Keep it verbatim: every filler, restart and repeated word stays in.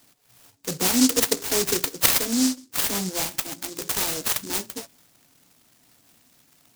The band is the project of singer, songwriter and guitarist Michael